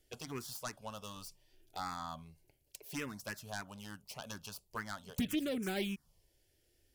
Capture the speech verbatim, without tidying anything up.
I think it was just like one of those um, feelings that you have when you're trying to just bring out your. Did innocence. You know naive?